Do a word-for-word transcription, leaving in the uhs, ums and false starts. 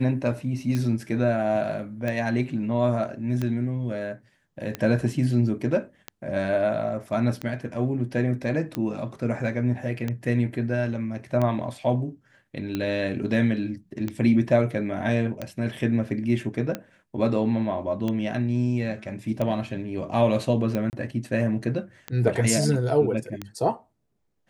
ان انت في سيزونز كده باقي عليك، لان هو نزل منه ثلاثة سيزونز وكده. آه، فانا سمعت الاول والتاني والتالت، واكتر واحد عجبني الحقيقه كان التاني وكده، لما اجتمع مع اصحابه ال- القدام، ال- الفريق بتاعه اللي كان معاه اثناء الخدمه في الجيش وكده، وبداوا هم مع بعضهم يعني. كان في طبعا عشان يوقعوا العصابه زي ما انت اكيد فاهم وكده. ده كان فالحقيقه السيزون يعني الأول ده كان تقريبا، صح؟